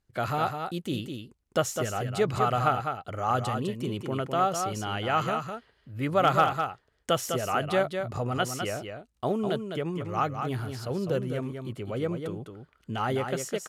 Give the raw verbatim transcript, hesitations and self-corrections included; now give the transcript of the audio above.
कः इति तस्य राज्यभारः राजनीतिनिपुणता सेनायाः विवरः तस्य राजभवनस्य औन्नत्यं राज्ञः सौन्दर्यम् इति वयं तु नायकस्य